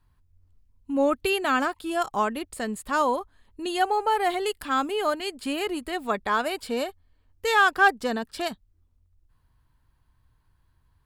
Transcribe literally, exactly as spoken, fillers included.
મોટી નાણાકીય ઓડિટ સંસ્થાઓ નિયમોમાં રહેલી ખામીઓને જે રીતે વટાવે છે તે આઘાતજનક છે.